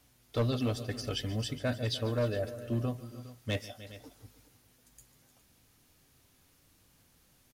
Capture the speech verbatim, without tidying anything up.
Todos los textos y música es obra de Arturo Meza.